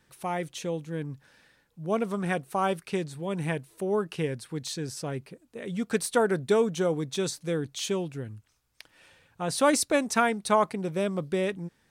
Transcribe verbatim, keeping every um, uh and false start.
five children. One of them had five kids. One had four kids, which is like you could start a dojo with just their children. Uh, so I spent time talking to them a bit. And